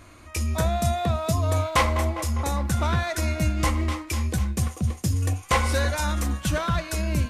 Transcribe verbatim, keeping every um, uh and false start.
Oh, I'm fighting. Said I'm trying.